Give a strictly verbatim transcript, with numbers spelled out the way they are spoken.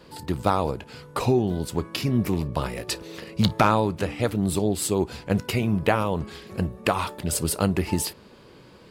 devoured, coals were kindled by it. He bowed the heavens also, and came down, and darkness was under his feet.